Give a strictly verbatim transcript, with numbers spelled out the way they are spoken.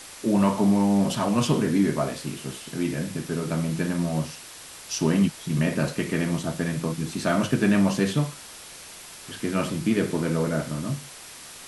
Uno como, o sea, uno sobrevive, vale, sí, eso es evidente, pero también tenemos sueños y metas que queremos hacer. Entonces, si sabemos que tenemos eso, pues que nos impide poder lograrlo, ¿no?